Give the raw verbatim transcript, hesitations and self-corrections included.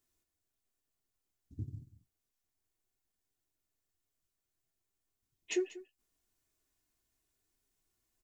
춤?